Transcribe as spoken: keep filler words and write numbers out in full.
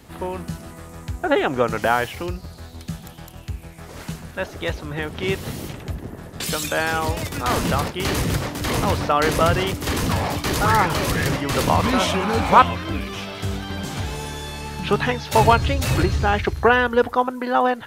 phone. I think I'm gonna die soon. Let's get some health kit. Come down. Oh, donkey. Oh, sorry, buddy. Ah, you the boss. What? So thanks for watching. Please like, subscribe, leave a comment below, and